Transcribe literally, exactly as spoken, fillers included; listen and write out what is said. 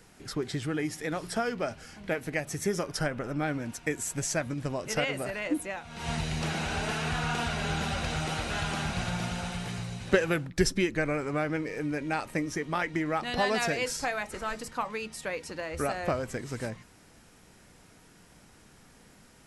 which is released in October. Don't forget, it is October at the moment. It's the seventh of October. It is, it is, yeah. Bit of a dispute going on at the moment in that Nat thinks it might be rap no, politics. No, no, it is poetics. I just can't read straight today. Rap so. Politics, okay.